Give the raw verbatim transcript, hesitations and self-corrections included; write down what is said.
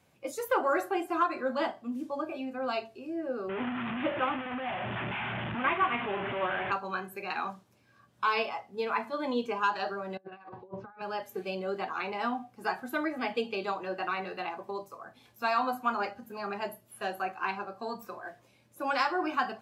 It's just the worst place to have at your lip. When people look at you, they're like, ew, it's on your lip. When I got my cold sore a couple months ago, I, you know, I feel the need to have everyone know that I have a cold sore on my lips so they know that I know. Because for some reason, I think they don't know that I know that I have a cold sore. So I almost want to like put something on my head that says like, I have a cold sore. So whenever we had the